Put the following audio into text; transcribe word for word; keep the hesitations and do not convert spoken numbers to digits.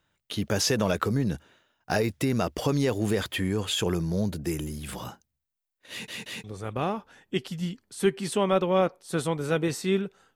qui passait dans la commune, a été ma première ouverture sur le monde des livres. Dans un bar, et qui dit « Ceux qui sont à ma droite, ce sont des imbéciles,